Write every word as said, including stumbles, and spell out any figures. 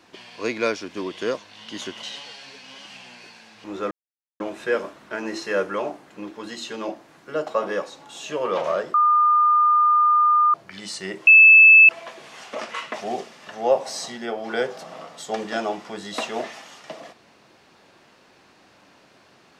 réglage de hauteur qui se trouve. Nous allons faire un essai à blanc. Nous positionnons la traverse sur le rail, glisser pour voir si les roulettes sont bien en position.